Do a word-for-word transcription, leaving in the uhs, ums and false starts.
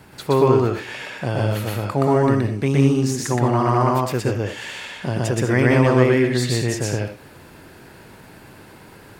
It's full of, of uh, corn and beans going on and off to the uh, to the grain elevators. It's a